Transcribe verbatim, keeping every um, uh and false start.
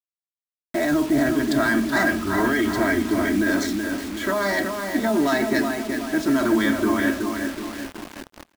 I hope you had a good time. I had a great time doing this. Try it. You'll like it. That's another way of doing it.